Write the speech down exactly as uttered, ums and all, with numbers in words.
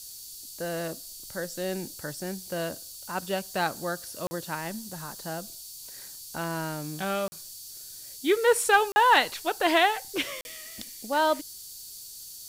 the person, person, the object that works overtime, the hot tub. Um, oh, you missed so much. What the heck? Well,